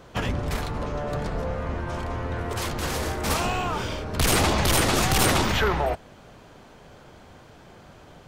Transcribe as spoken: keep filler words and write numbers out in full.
Two more.